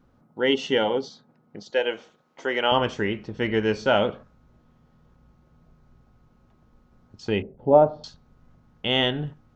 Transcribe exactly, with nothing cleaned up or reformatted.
ratios instead of trigonometry to figure this out. Let's see, plus n